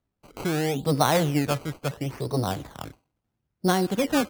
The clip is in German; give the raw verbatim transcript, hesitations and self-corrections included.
zu beweisen, dass ich das nicht so gemeint habe. Mein dritter